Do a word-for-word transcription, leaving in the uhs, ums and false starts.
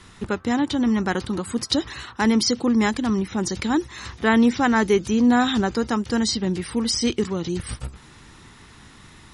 Mpampianatra any amin'ny ambaratonga fototra any amin'ny sekoly miankina amin'ny fanjakana raha ny fanadihadiana natao tamin'ny taona sivy ambin'ny folo sy roa arivo.